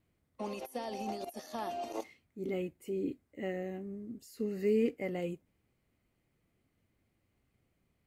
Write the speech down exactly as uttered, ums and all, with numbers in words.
Il a été euh, sauvé, elle a été